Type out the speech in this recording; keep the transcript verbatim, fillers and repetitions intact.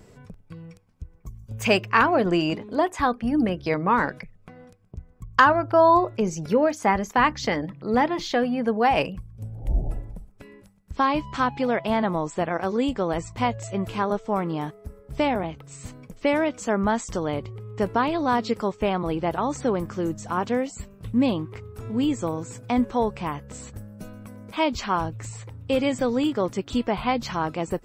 Take our lead, let's help you make your mark. Our goal is your satisfaction. Let us show you the way. Five popular animals that are illegal as pets in California. Ferrets. Ferrets are mustelid, the biological family that also includes otters, mink, weasels, and polecats. Hedgehogs. It is illegal to keep a hedgehog as a